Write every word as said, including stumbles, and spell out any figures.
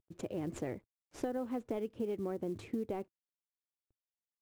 to answer. Soto has dedicated more than two decades